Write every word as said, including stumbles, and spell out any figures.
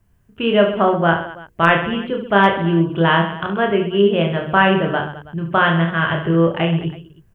ꯄꯤꯔꯐꯥꯎꯕ party ꯆꯨꯞꯄ U glass ꯑꯃꯗꯒꯤ ꯍꯦꯟꯅ ꯄꯥꯏꯗꯕ ꯅꯨꯄꯥ ꯅꯍꯥ ꯑꯗꯨ ꯑꯩꯅꯤ꯫